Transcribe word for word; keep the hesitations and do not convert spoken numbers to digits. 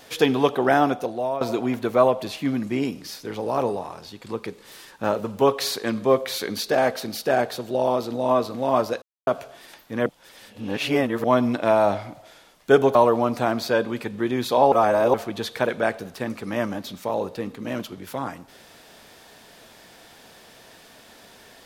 Interesting to look around at the laws that we've developed as human beings. There's a lot of laws. You could look at uh, the books and books and stacks and stacks of laws and laws and laws that up in every. One uh, biblical scholar one time said we could reduce all of it if we just cut it back to the Ten Commandments and follow the Ten Commandments, we'd be fine.